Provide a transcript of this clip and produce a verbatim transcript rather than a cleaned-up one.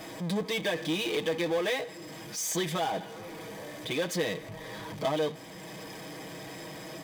পদ্ধতিটা কি এটাকে বলে সিফাত ঠিক আছে তাহলে